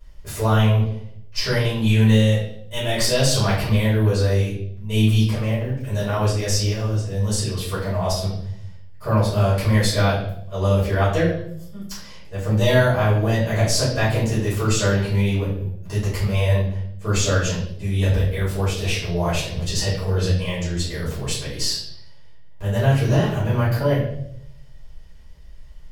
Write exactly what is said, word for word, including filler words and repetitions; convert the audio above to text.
flying training unit M X S. So my commander was a Navy commander, and then I was the S E L as enlisted. It was freaking awesome. Colonel uh, Commander Scott, hello if you're out there. Mm-hmm. Then from there, I went. I got sucked back into the first sergeant community. Went did the command first sergeant duty up at Air Force Station, Washington, which is headquarters at Andrews Air Force Base. And then after that, I'm in my current